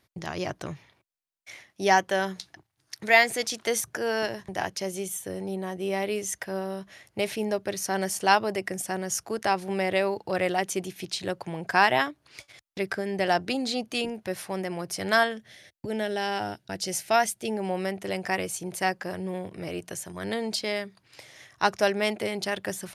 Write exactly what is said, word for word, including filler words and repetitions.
Da, iată. Iată. Vreau să citesc, da, ce a zis Nina Diaris, că nefiind o persoană slabă de când s-a născut, a avut mereu o relație dificilă cu mâncarea, trecând de la binge eating pe fond emoțional până la acest fasting în momentele în care simțea că nu merită să mănânce. Actualmente încearcă să